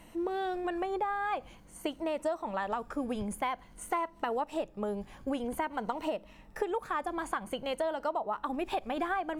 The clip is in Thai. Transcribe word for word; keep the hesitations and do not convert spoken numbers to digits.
มึงมันไม่ได้ซิกเนเจอร์ของร้านเราคือวิงแซบแซบแปลว่าเผ็ดมึงวิงแซบมันต้องเผ็ดคือลูกค้าจะมาสั่งซิกเนเจอร์แล้วก็บอกว่าเอาไม่เผ็ดไม่ได้มัน